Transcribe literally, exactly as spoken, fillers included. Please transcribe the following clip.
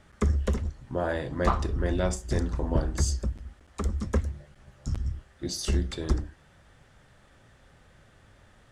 my my my last ten commands. History ten.